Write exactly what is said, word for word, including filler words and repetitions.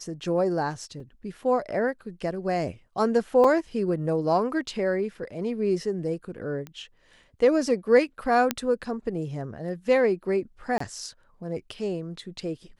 the joy lasted before Eric could get away. On the fourth, he would no longer tarry for any reason they could urge. There was a great crowd to accompany him, and a very great press when it came to taking